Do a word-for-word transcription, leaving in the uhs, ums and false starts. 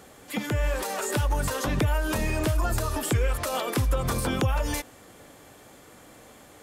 С тобой зажигали, на глазах у всех так, будто танцевали.